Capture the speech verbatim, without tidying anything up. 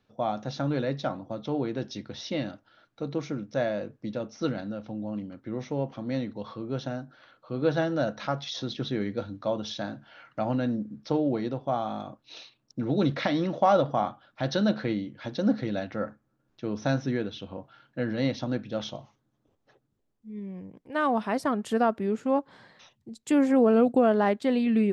话，它相对来讲的话，周围的几个县啊，都都是在比较自然的风光里面。比如说旁边有个和歌山，和歌山呢，它其实就是有一个很高的山，然后呢，你周围的话，如果你看樱花的话，还真的可以，还真的可以来这儿，就三四月的时候，呃人也相对比较少。嗯，那我还想知道，比如说，就是我如果来这里旅